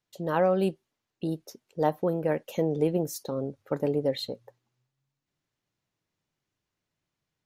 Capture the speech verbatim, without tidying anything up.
to narrowly beat left-winger Ken Livingstone for the leadership.